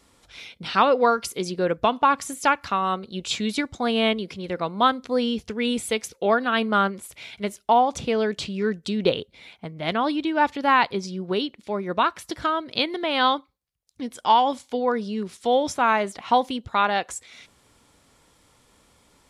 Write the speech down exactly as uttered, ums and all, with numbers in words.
And how it works is you go to bump boxes dot com, you choose your plan. You can either go monthly, three, six, or nine months, and it's all tailored to your due date. And then all you do after that is you wait for your box to come in the mail. It's all for you, full-sized, healthy products.